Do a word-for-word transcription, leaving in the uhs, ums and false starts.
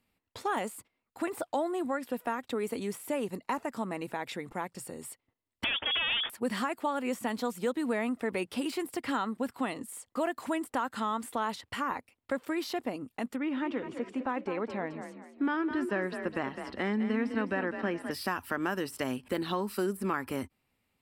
Plus, Quince only works with factories that use safe and ethical manufacturing practices. With high-quality essentials you'll be wearing for vacations to come with Quince. Go to quince.com slash pack for free shipping and three sixty-five day returns. Mom deserves the best, and there's no better place to shop for Mother's Day than Whole Foods Market.